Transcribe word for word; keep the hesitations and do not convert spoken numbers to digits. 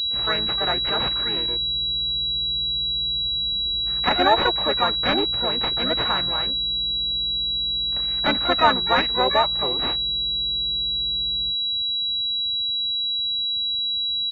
frames that I just created. I can also click on any point in the timeline and click on Right Robot Pose